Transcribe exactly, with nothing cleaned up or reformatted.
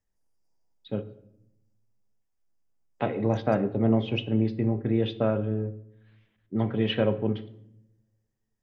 certo? Pá, e lá está, eu também não sou extremista e não queria estar, eh, não queria chegar ao ponto.